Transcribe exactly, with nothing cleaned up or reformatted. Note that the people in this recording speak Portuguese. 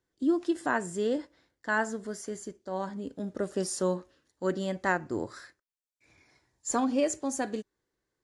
E o que fazer caso você se torne um professor orientador? São responsabilidades